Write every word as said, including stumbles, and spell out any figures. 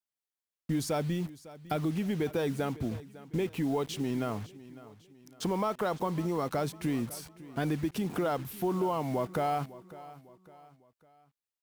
You sabi, I go give you better example. Make you watch me now. So mama crab come begin waka straight, and the pikin crab follow am waka.